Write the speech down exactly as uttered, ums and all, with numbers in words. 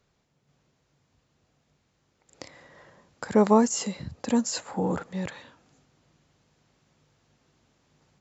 кровати трансформеры